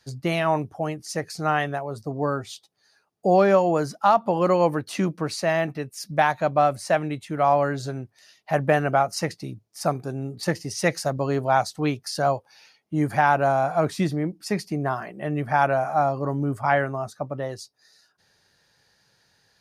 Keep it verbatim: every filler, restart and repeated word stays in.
down zero point six nine. That was the worst. Oil was up a little over two percent. It's back above seventy-two dollars and had been about sixty something, sixty-six, I believe, last week. So you've had a, oh, excuse me, sixty-nine, and you've had a, a little move higher in the last couple of days.